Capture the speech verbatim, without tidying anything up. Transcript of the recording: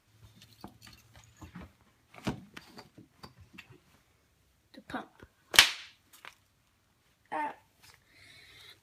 The pump. Ah.